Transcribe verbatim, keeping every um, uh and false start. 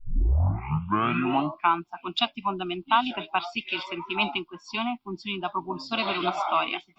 Mancanza: concetti fondamentali per far sì che il sentimento in questione funzioni da propulsore per una storia.